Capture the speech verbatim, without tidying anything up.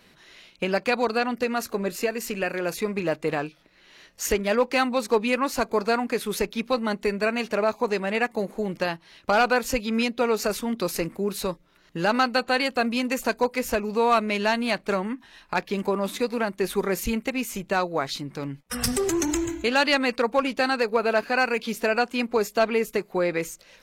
en la que abordaron temas comerciales y la relación bilateral. Señaló que ambos gobiernos acordaron que sus equipos mantendrán el trabajo de manera conjunta para dar seguimiento a los asuntos en curso. La mandataria también destacó que saludó a Melania Trump, a quien conoció durante su reciente visita a Washington. El área metropolitana de Guadalajara registrará tiempo estable este jueves.